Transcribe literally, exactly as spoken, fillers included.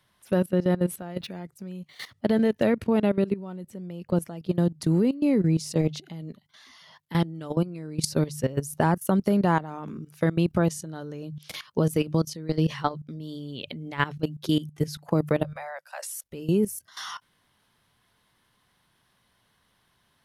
message and it sidetracked me. But then the third point I really wanted to make was like, you know, doing your research and and knowing your resources. That's something that um for me personally was able to really help me navigate this corporate America space.